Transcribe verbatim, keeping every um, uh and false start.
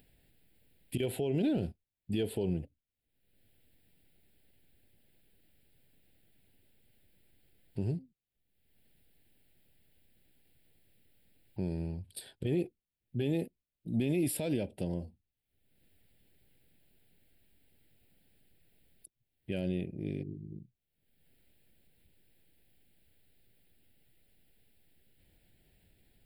Diaformine mi? Diaformin. Hı hı. Hmm. Beni beni beni ishal yaptı ama. Yani e,